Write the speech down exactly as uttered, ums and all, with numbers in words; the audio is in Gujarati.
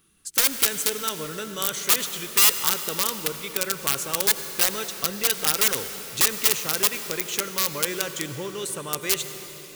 સ્તન કેન્સરના વર્ણનમાં શ્રેષ્ઠ રીતે આ તમામ વર્ગીકરણ પાસાઓ તેમજ અન્ય તારણો જેમ કે શારીરિક પરીક્ષણમાં મળેલા ચિહ્નોનો સમાવેશ